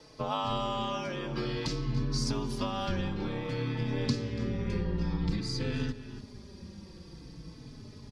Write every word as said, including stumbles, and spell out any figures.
Far away, so far away, you said.